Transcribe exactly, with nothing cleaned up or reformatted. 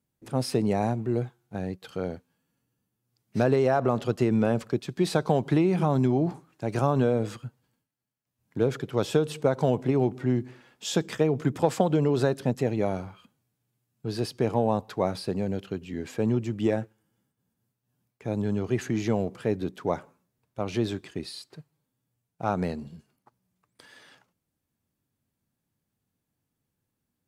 être enseignable, à être malléable entre tes mains, pour que tu puisses accomplir en nous ta grande œuvre, l'œuvre que toi seul tu peux accomplir au plus secret, au plus profond de nos êtres intérieurs. Nous espérons en toi, Seigneur notre Dieu. Fais-nous du bien, car nous nous réfugions auprès de toi, par Jésus-Christ. Amen.